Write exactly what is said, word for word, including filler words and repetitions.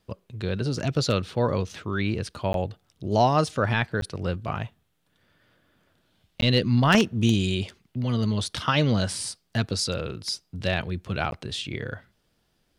good. This was episode four oh three. It's called Laws for Hackers to Live By. And it might be one of the most timeless episodes that we put out this year.